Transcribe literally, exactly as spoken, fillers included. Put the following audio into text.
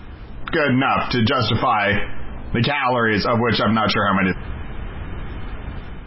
good enough to justify the calories, of which I'm not sure how many.